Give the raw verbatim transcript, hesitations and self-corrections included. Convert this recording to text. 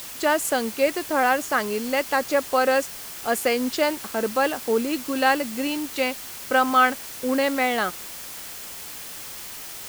च्या संकेतथळार सांगिल्लें ताचे परस ॲसेन्शन हर्बल होली गुलाल ग्रीन चें प्रमाण उणें मेळ्ळां.